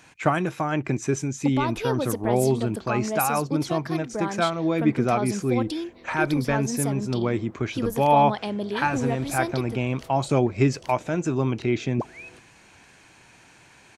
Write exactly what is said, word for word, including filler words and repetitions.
trying to find consistency in terms of roles and play styles been something that sticks out in a way, because obviously having Ben Simmons in the way he pushes the ball has an impact on the game. Also, his offensive limitation